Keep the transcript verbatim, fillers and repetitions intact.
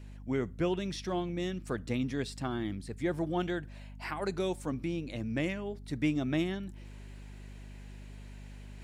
We're building strong men for dangerous times. If you ever wondered how to go from being a male to being a man,